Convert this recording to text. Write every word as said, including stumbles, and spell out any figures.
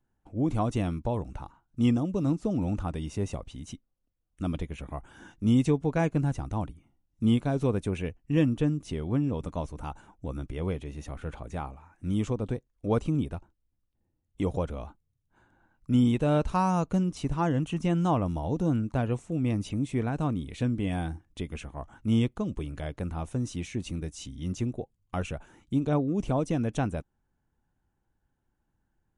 无条件包容他，你能不能纵容他的一些小脾气？那么这个时候你就不该跟他讲道理，你该做的就是认真且温柔地告诉他，我们别为这些小事吵架了，你说的对，我听你的。又或者你的他跟其他人之间闹了矛盾，带着负面情绪来到你身边，这个时候你更不应该跟他分析事情的起因经过，而是应该无条件地站在